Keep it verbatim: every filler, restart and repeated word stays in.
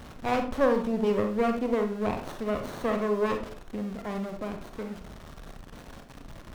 I told you they were regular rats that Sutter worked in on a Baxter.